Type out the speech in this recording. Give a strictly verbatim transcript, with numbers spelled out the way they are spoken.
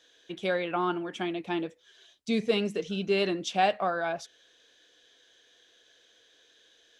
carried it on, and we're trying to kind of do things that he did. And Chet, our uh,